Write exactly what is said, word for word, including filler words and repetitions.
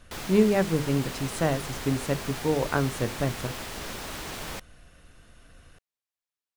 Nearly everything that he says has been said before and said better.